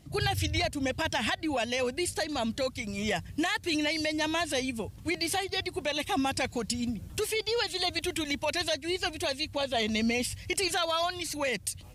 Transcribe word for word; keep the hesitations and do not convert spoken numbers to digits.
Kuna fidia tumepata hadi wa leo. This time I'm talking here. Nothing na imenyamaza hivyo. We decided kupeleka mata kotini. Tufidiwe vile vitu tulipoteza juu hizo vitu hazikuwa za N M S. It is our own sweat.